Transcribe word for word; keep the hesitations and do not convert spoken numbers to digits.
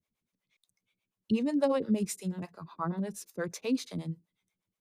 Even though it may seem like a harmless flirtation,